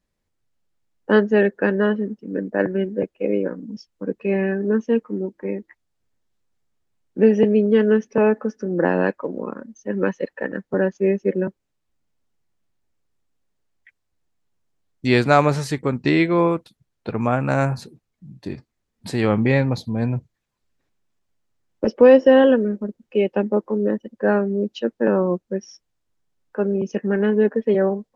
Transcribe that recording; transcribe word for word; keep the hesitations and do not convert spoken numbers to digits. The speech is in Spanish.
tan cercana sentimentalmente que digamos, porque no sé, como que desde niña no estaba acostumbrada como a ser más cercana, por así decirlo. Y es nada más así contigo, tu, tu hermana, se te- se llevan bien, más o menos. Pues puede ser a lo mejor porque yo tampoco me acercaba mucho, pero pues con mis hermanas veo que se llevan